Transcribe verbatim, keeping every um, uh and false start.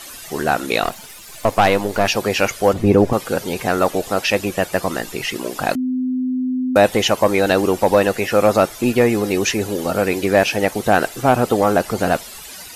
hullám miatt. A pályamunkások és a sportbírók a környéken lakóknak segítettek a mentési munkák. Bert és a Kamion Európa bajnoki sorozat így a júniusi hungaroringi versenyek után várhatóan legközelebb